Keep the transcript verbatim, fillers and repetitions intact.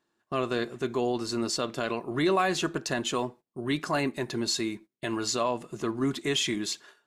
A lot of the, the gold is in the subtitle. Realize your potential, reclaim intimacy, and resolve the root issues